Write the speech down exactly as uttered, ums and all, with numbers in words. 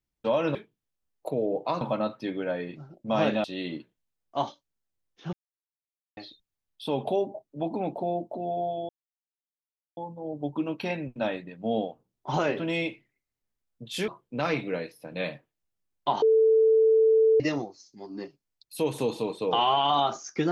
あるの、こう、あんのかなっていうぐらいマイナーし、あ、そう、こう、僕も高校の僕の県内でも、本当はい。にじゅうないぐらいでしたね。あ、でもですもんね。そうそうそうそう。ああ、少ない。